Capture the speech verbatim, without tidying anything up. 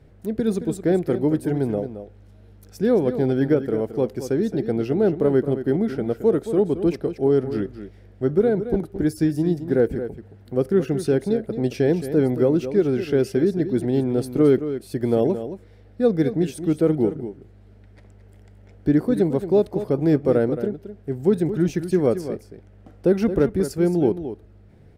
И перезапускаем торговый терминал. Слева в окне навигатора во вкладке «Советника» нажимаем правой кнопкой мыши на форекс робот точка орг. Выбираем пункт «Присоединить к графику». В открывшемся окне отмечаем, ставим галочки, разрешая советнику изменение настроек сигналов и алгоритмическую торговлю. Переходим во вкладку «Входные параметры» и вводим ключ активации. Также прописываем лот.